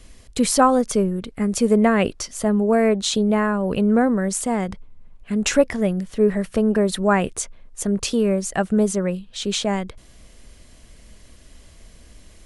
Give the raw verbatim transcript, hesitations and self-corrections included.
To solitude and to the night some word she now in murmurs said, and trickling through her fingers white some tears of misery she shed.